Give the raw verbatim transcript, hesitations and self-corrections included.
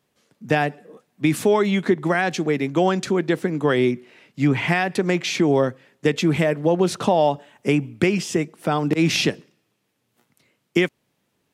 that before you could graduate and go into a different grade, you had to make sure that you had what was called a basic foundation.